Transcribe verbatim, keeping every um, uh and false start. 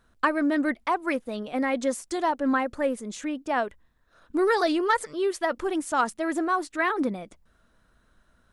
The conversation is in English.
I remembered everything, and I just stood up in my place and shrieked out, "Marilla, you mustn't use that pudding sauce. There was a mouse drowned in it."